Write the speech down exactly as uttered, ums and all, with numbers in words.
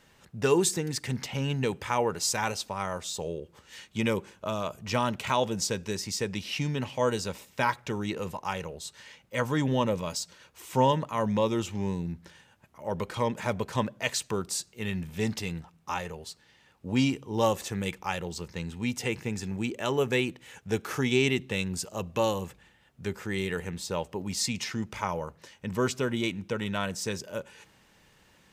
Those things contain no power to satisfy our soul. You know, uh, John Calvin said this. He said, the human heart is a factory of idols. Every one of us from our mother's womb are become, have become experts in inventing idols. We love to make idols of things. We take things and we elevate the created things above the Creator himself, but we see true power. In verse thirty-eight and thirty-nine, it says, uh,